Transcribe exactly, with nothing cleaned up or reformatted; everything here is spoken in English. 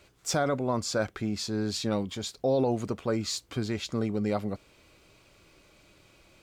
terrible on set pieces, you know, just all over the place positionally when they haven't got